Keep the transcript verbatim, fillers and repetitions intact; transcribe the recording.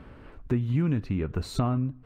the unity of the Son